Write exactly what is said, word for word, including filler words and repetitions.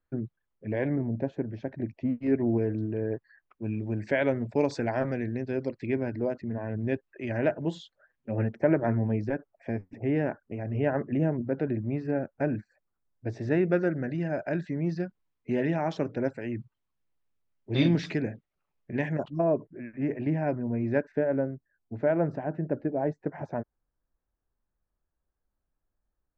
العلم منتشر بشكل كتير، وال وال- والفعلا فرص العمل اللي انت تقدر تجيبها دلوقتي من على النت. يعني لا بص، لو هنتكلم عن مميزات فهي يعني هي عم- ليها بدل الميزة ألف، بس زي بدل ما ليها ألف ميزة هي ليها عشرة آلاف عيب. ودي اكيد. المشكلة، اللي احنا اه لي- ليها مميزات فعلا، وفعلا ساعات انت بتبقى عايز تبحث عن